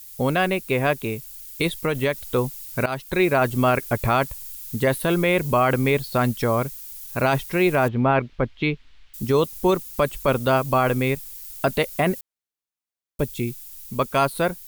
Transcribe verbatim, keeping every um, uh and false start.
ਉਨ੍ਹਾਂ ਨੇ ਕਿਹਾ ਕਿ ਇਸ ਪ੍ਰੋਜੈਕਟ ਤੋਂ ਰਾਸ਼ਟਰੀ ਰਾਜਮਾਰਗ ਅਠਾਹਠ, ਜੈਸਲਮੇਰ ਬਾੜਮੇਰ ਸਾਂਚੌਰ, ਰਾਸ਼ਟਰੀ ਰਾਜਮਾਰਗ ਪੱਚੀ, ਜੋਧਪੁਰ ਪਚਪਰਦਾ ਬਾੜਮੇਰ ਅਤੇ ਐਨ ਪੱਚੀ, ਬਕਾਸਰ